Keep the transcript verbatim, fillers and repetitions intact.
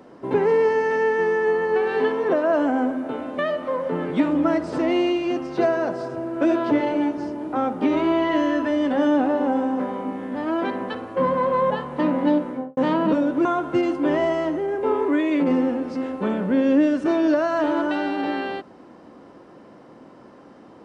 You might say it's just a case of giving up, but without these memories, where is the love?